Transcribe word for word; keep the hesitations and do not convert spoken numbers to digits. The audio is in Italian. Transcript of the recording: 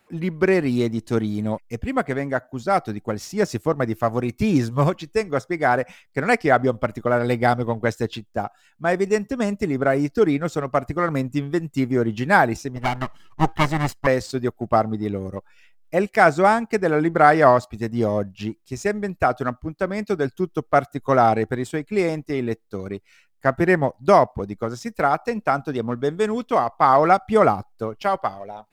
librerie di Torino. E prima che venga accusato di qualsiasi forma di favoritismo, ci tengo a spiegare che non è che io abbia un particolare legame con queste città, ma evidentemente i librai di Torino sono particolarmente inventivi e originali, se mi danno occasione spesso di occuparmi di loro. È il caso anche della libraia ospite di oggi, che si è inventato un appuntamento del tutto particolare per i suoi clienti e i lettori. Capiremo dopo di cosa si tratta, intanto diamo il benvenuto a Paola Piolatto. Ciao Paola.